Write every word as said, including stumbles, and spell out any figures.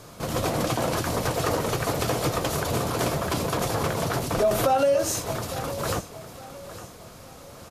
Yo, fellas.